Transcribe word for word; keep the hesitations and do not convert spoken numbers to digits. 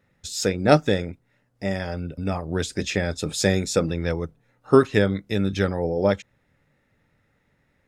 say nothing and not risk the chance of saying something that would hurt him in the general election.